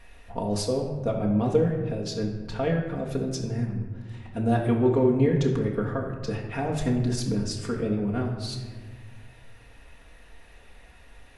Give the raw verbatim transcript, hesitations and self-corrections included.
Also, that my mother has entire confidence in him, and that it will go near to break her heart to have him dismissed for anyone else.